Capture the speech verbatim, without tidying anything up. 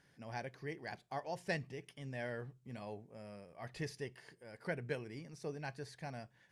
know how to create raps, are authentic in their, you know, uh, artistic uh, credibility. And so they're not just kind of